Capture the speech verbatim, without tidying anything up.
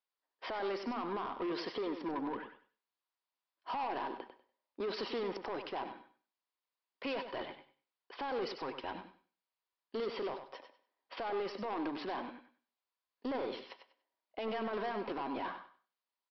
Sallys mamma och Josefins mormor. Harald, Josefins pojkvän. Peter, Sallys pojkvän. Liselott, Sallys barndomsvän. Leif, en gammal vän till Vanja.